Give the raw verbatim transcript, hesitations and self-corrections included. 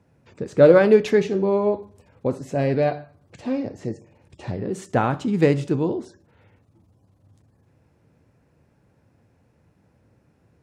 Let's go to our nutrition book. What's it say about potatoes? It says potatoes, starchy vegetables.